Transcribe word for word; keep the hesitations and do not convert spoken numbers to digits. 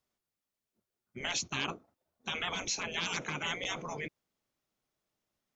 Més tard també va ensenyar a l'Acadèmia Provincial.